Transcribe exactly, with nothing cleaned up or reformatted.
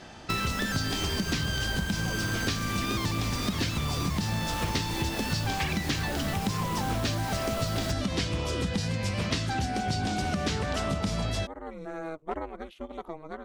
بره ال- بره مجال شغلك او مجال